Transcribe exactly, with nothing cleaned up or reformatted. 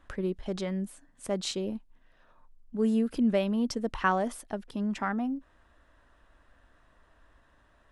pretty pigeons," said she. "Will you convey me to the palace of King Charming?"